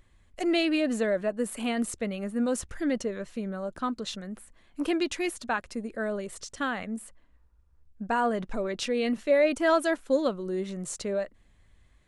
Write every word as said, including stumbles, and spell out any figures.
It may be observed that this hand spinning is the most primitive of female accomplishments, and can be traced back to the earliest times. Ballad poetry and fairy tales are full of allusions to it.